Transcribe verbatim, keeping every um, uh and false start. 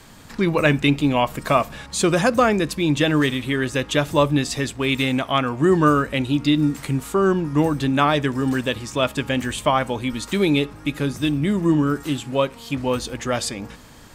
what I'm thinking off the cuff. So the headline that's being generated here is that Jeff Loveness has weighed in on a rumor, and he didn't confirm nor deny the rumor that he's left Avengers five while he was doing it, because the new rumor is what he was addressing.